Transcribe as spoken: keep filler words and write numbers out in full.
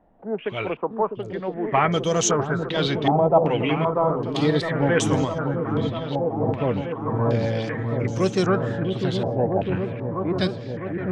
οποίος εκπροσωπώ στο Κοινοβούλιο. Πάμε τώρα σε ουσιαστικά ζητήματα, προβλήματα. Κύριε Στυμόπουλο, λοιπόν, ε, η πρώτη ερώτηση που θα σας έκανα ήταν